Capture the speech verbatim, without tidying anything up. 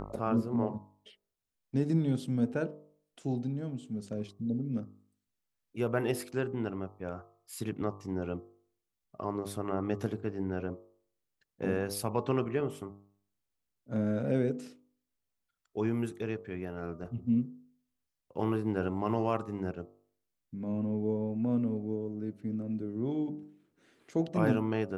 Tarzım o. Ne dinliyorsun metal? Tool dinliyor musun mesela, hiç dinledin mi? Ya ben eskileri dinlerim hep ya. Slipknot dinlerim. Ondan sonra Metallica dinlerim. Ee, O. Sabaton'u biliyor musun? Ee, evet. Oyun müzikleri yapıyor genelde. Hı hı. Onu dinlerim. Manowar dinlerim. Manowar, Manowar, living on the roof. Çok Iron dinledim. Maiden.